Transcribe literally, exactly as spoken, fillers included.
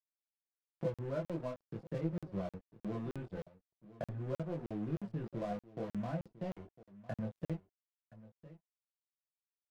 For whoever wants to save his life will lose it, and whoever will lose his life for my sake and the sake and the sake